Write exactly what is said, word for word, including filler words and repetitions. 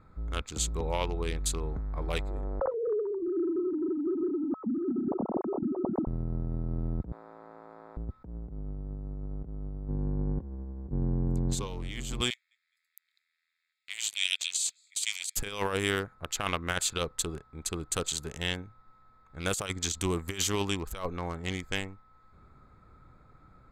and I just go all the way until I like it. So usually, usually I just, you see this tail right here, I'm trying to match it up till it, until it touches the end. And that's how you can just do it visually without knowing anything.